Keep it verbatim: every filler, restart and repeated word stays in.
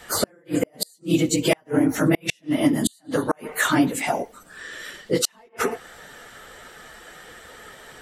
clarity that's needed to gather information and then send the right kind of help. The type